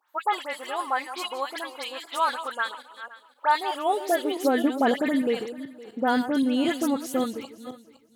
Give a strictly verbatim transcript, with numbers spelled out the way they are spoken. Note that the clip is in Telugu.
హోటల్ గదిలో మంచి భోజనం చేయొచ్చు అనుకున్నాను, కానీ రూమ్ సర్వీస్ వాళ్ళు పలకడం లేదు. దాంతో నీరసం వస్తోంది.